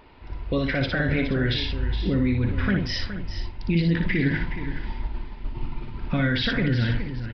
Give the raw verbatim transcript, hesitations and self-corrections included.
Well, the transparent paper is where we would print, using the computer, our circuit design.